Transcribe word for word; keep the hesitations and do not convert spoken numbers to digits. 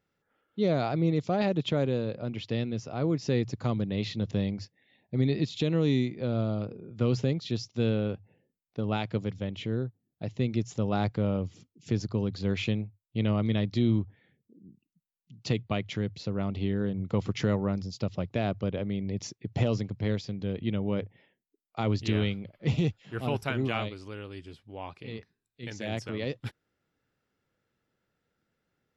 Yeah, I mean, if I had to try to understand this, I would say it's a combination of things. I mean, it's generally uh, those things, just the the lack of adventure. I think it's the lack of physical exertion. You know, I mean, I do take bike trips around here and go for trail runs and stuff like that, but I mean, it's it pales in comparison to, you know, what I was doing. Yeah. Your full-time job ride. was literally just walking. It, exactly. I,